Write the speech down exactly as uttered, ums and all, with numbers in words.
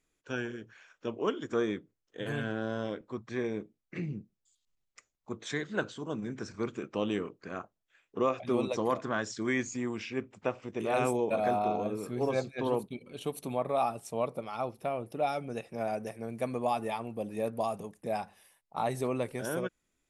طيب. طب قول لي طيب. مم. آه كنت كنت شايف لك صورة ان انت سافرت ايطاليا وبتاع، رحت عايز اقول وتصورت لك مع السويسي وشربت تفة يا القهوة اسطى، واكلت السويسي ده قرص أنا التراب. شفته شفته مره، اتصورت معاه وبتاع، قلت له يا عم ده احنا ده احنا من جنب بعض يا عم، بلديات بعض وبتاع. عايز اقول لك يا اسطى،